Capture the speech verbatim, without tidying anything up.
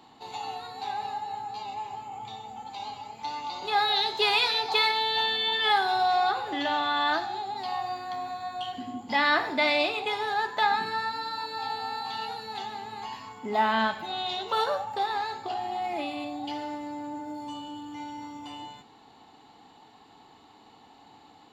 Nhân chiến tranh loạn đã đẩy đưa ta lạc bước quê người.